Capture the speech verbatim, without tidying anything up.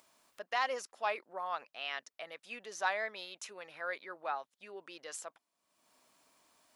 But that is quite wrong, aunt, and if you desire me to inherit your wealth, you will be disappointed.